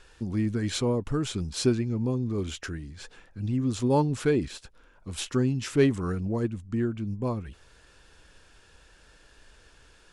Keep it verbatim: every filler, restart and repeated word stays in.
They saw a person sitting among those trees, and he was long-faced, of strange favor and white of beard and body.